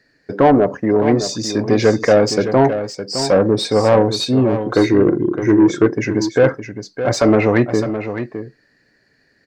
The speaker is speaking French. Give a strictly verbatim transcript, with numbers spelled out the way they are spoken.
sept ans, mais a priori, si c'est déjà le cas à sept ans, ça le sera aussi, en tout cas je, je lui souhaite et je l'espère, à sa majorité.